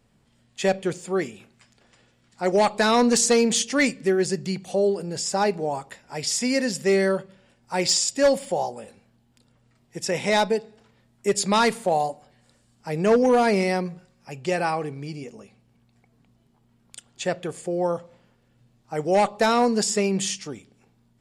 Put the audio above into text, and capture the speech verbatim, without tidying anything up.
Chapter three. I walk down the same street. There is a deep hole in the sidewalk. I see it is there. I still fall in. It's a habit. It's my fault. I know where I am. I get out immediately. Chapter four. I walk down the same street.